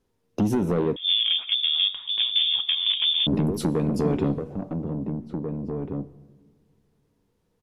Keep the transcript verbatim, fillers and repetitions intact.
Diese sei jetzt Ding zuwenden sollte, besser anderen Ding zuwenden sollte.